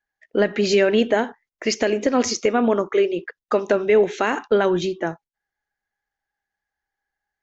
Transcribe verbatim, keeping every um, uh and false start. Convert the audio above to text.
La pigeonita cristal·litza en el sistema monoclínic, com també ho fa l'augita.